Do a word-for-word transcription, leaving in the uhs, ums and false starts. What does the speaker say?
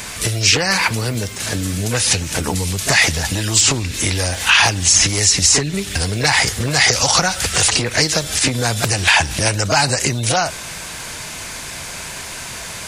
إنجاح مهمة الممثل الأمم المتحدة للوصول إلى حل سياسي سلمي من ناحية من ناحية أخرى التفكير أيضا فيما بعد الحل، لأن بعد إمضاء